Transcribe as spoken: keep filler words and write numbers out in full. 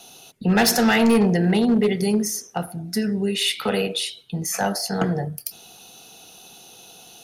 He masterminded the main buildings of Dulwich College in south London.